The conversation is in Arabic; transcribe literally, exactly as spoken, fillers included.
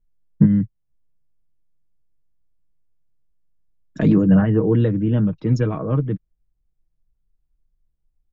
مم. ايوه، ده انا عايز اقول لك دي لما بتنزل على الارض